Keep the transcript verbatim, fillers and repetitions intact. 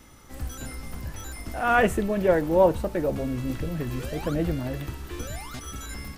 Ah, esse bom de argola. Deixa eu só pegar o bônusinho que eu não resisto. Aí também é demais, né?